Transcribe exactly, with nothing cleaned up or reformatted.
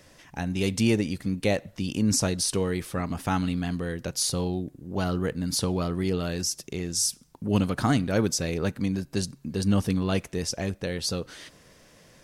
And the idea that you can get the inside story from a family member that's so well written and so well realized is one of a kind, I would say. Like, I mean, there's there's nothing like this out there. So